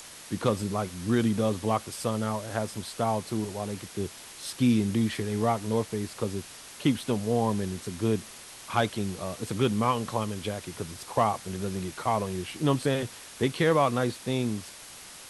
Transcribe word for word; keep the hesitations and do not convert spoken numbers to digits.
because it like really does block the sun out. It has some style to it while they get to ski and do shit. They rock North Face because it keeps them warm, and it's a good hiking. Uh, it's a good mountain climbing jacket because it's cropped and it doesn't get caught on your shit. You know what I'm saying? They care about nice things